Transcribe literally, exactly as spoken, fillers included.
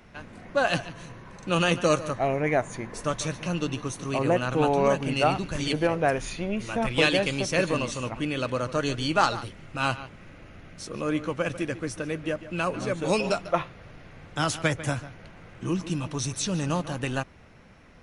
Beh, non hai torto. Allora ragazzi, sto cercando di costruire un'armatura che ne riduca gli effetti. Dobbiamo andare a sinistra. I materiali che mi servono sono qui nel laboratorio di Ivaldi, ma sono ricoperti da questa nebbia nauseabonda. Aspetta, l'ultima posizione nota della